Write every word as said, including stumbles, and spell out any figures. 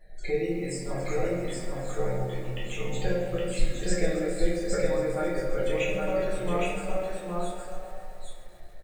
Getting is not getting is not trying to change that first. Just can fix, just can fix the projection part, projection part,